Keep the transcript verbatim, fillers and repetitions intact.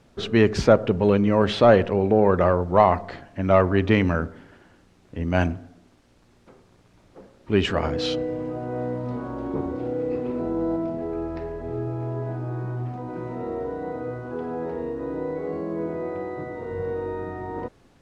be acceptable in your sight, O Lord, our rock and our Redeemer. Amen. Please rise.